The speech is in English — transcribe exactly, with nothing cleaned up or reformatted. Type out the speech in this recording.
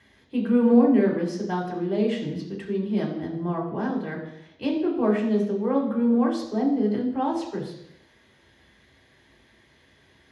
He grew more nervous about the relations between him and Mark Wilder in proportion as the world grew more splendid and prosperous.